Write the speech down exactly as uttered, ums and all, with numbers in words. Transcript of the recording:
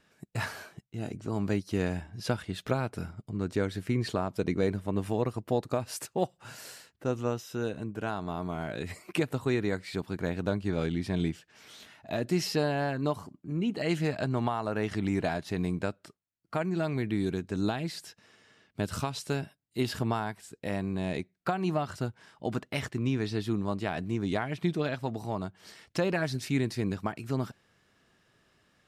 Ja, ja, ik wil een beetje zachtjes praten, omdat Josephine slaapt. En ik weet nog van de vorige podcast, oh, dat was uh, een drama. Maar ik heb er goede reacties op gekregen. Dankjewel, jullie zijn lief. Uh, het is uh, nog niet even een normale reguliere uitzending. Dat kan niet lang meer duren. De lijst met gasten is gemaakt en uh, ik kan niet wachten op het echte nieuwe seizoen. Want ja, het nieuwe jaar is nu toch echt wel begonnen. tweeduizend vierentwintig, maar ik wil nog